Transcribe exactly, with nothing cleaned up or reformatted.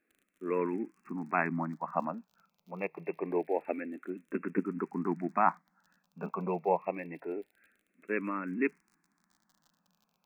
loolu sunu baay moo ñu ko xamal mu nekk dëkkandoo boo xamee ne que dëgg dëgg dëkkandoo bu baax dëkkandoo boo xamee ne que vraiment lépp